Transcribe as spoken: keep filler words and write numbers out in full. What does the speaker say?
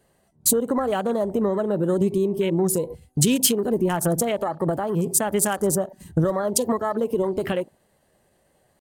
सूर्य कुमार यादव ने अंतिम ओवर में विरोधी टीम के मुंह से जीत छीनकर इतिहास रचा है, तो आपको बताएंगे। साथ ही साथ इस रोमांचक मुकाबले की रोंगटे खड़े